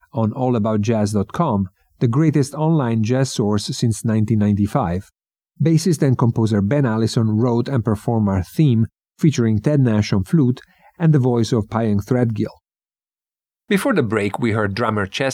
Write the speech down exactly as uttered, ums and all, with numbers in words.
on all about jazz dot com, the greatest online jazz source since nineteen ninety-five. Bassist and composer Ben Allison wrote and performed our theme, featuring Ted Nash on flute and the voice of Payam Threadgill. Before the break, we heard drummer Chess